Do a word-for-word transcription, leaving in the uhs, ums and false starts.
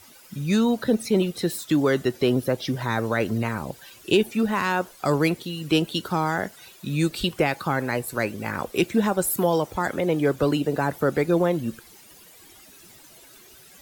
you continue to steward the things that you have right now. If you have a rinky dinky car, you keep that car nice right now. If you have a small apartment and you're believing God for a bigger one, you